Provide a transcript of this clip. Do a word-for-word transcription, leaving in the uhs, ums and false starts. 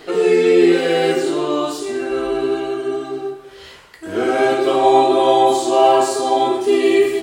Priez aux cieux, que ton nom soit sanctifié.